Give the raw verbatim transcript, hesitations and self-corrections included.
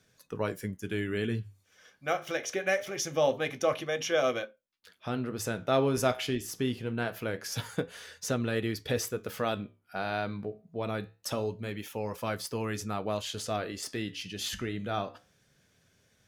the right thing to do, really. Netflix, get Netflix involved, make a documentary out of it. one hundred percent. That was actually, speaking of Netflix, some lady who's pissed at the front. Um, when I told maybe four or five stories in that Welsh Society speech, she just screamed out,